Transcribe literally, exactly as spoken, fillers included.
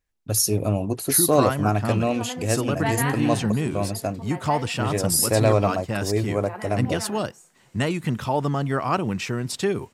بس يبقى موجود في True الصالة، crime or فمعنى كده ان هو comedy. مش جهاز من Celebrity أجهزة reviews or المطبخ اللي هو news. مثلا You call the مش shots on what's in غسالة your ولا podcast مايكرويف queue. ولا الكلام And ده. guess what? Now you can call them on your auto insurance too.